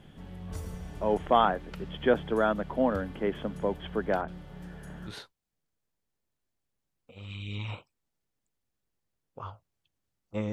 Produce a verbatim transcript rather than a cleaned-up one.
oh five. It's just around the corner in case some folks forgot. Wow.